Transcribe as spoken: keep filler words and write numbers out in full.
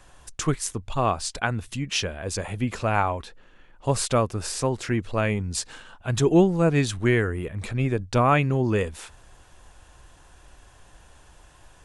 twixt the past and the future as a heavy cloud, hostile to sultry plains, and to all that is weary and can neither die nor live.